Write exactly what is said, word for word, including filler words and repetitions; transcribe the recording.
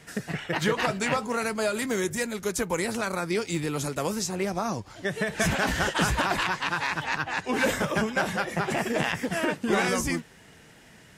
Yo cuando iba a currar en Valladolid me metía en el coche, ponías la radio y de los altavoces salía Bao. una... una, una